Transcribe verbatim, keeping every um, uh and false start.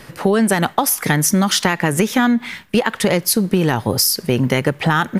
Polen seine Ostgrenzen noch stärker sichern, wie aktuell zu Belarus. Wegen der geplanten